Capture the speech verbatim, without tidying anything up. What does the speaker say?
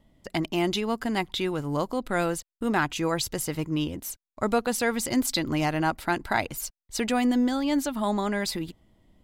And Angie will connect you with local pros who match your specific needs. Or book a service instantly at an upfront price. So join the millions of homeowners who